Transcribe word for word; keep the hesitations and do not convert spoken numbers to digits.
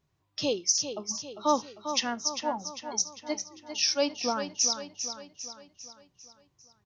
Case of hope transformed is fixed straight lines.